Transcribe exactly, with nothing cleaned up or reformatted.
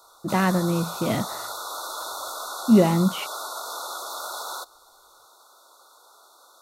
大的那些园区。